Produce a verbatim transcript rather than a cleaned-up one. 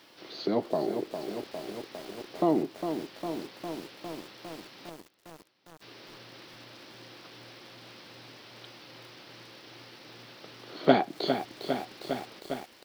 Cell phone. Cell phone. Cell phone. Phone. Phone. Phone. Phone. Phone. Phone. Fat. Fat. Fat. Fat. Fat.